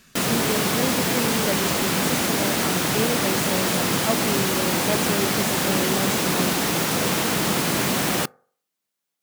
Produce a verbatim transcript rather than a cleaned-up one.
So you're basically like being consistent on a daily basis and helping you mentally, physically, emotionally.